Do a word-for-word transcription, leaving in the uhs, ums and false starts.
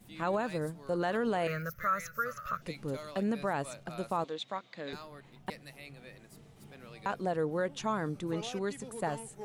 However, the letter lay in the prosperous pocketbook and the breast of the father's frock coat. That letter were a charm to ensure success.